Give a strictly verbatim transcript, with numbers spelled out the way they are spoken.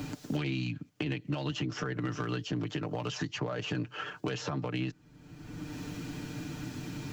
we, in acknowledging freedom of religion, we do not want a situation where somebody is